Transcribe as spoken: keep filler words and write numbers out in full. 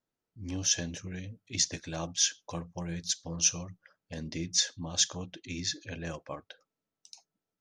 New Century is the club's corporate sponsor and its mascot is a leopard.